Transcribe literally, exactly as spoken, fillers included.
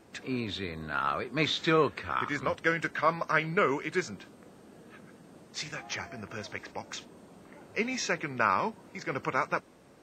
Easy now. It may still come. It is not going to come. I know it isn't. See that chap in the Perspex box? Any second now, he's going to put out that